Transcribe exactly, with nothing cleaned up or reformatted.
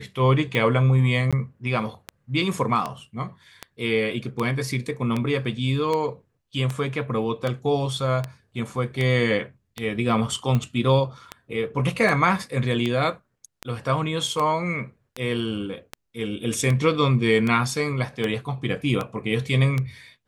Story que hablan muy bien, digamos, bien informados, ¿no? Eh, y que pueden decirte con nombre y apellido quién fue que aprobó tal cosa, quién fue que, eh, digamos, conspiró. Eh, porque es que además, en realidad, los Estados Unidos son el, el, el centro donde nacen las teorías conspirativas, porque ellos tienen